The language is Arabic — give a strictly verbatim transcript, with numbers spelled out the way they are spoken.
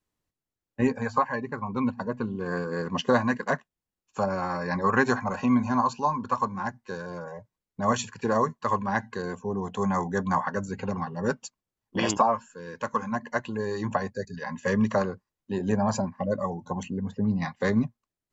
هي هي صراحة هي دي كانت من ضمن الحاجات ال المشكلة هناك الأكل. فيعني already وإحنا رايحين من هنا أصلًا بتاخد معاك آه، نواشف كتير أوي، بتاخد معاك آه، فول وتونة وجبنة وحاجات زي كده معلبات، بحيث إمم. تعرف آه، تاكل هناك أكل ينفع يتاكل يعني فاهمني، ك ل لينا مثلًا حلال أو كمس للمسلمين يعني فاهمني؟